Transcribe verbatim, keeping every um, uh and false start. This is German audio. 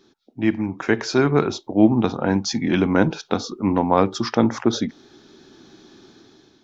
Neben Quecksilber ist Brom das einzige Element, das im Normalzustand flüssig ist.